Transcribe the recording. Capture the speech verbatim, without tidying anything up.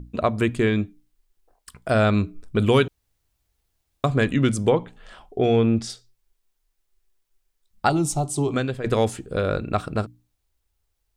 abwickeln, ähm, mit Leuten, macht mir halt übelst Bock und alles hat so im Endeffekt darauf äh, nach, nach